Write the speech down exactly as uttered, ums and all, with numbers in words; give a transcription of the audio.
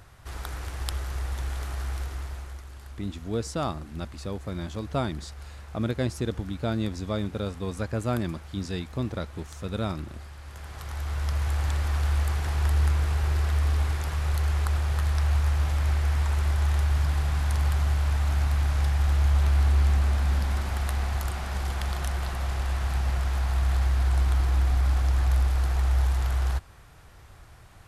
pięć w U S A, napisał Financial Times. Amerykańscy republikanie wzywają teraz do zakazania McKinsey kontraktów federalnych.